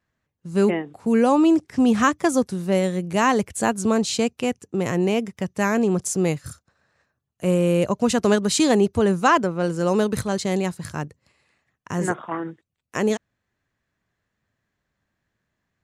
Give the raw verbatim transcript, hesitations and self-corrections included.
והוא כן. כולו מין כמיהה כזאת והרגע לקצת זמן שקט מענג קטן עם עצמך. אה, או כמו שאת אומרת בשיר, אני פה לבד, אבל זה לא אומר בכלל שאין לי אף אחד. אז נכון. אני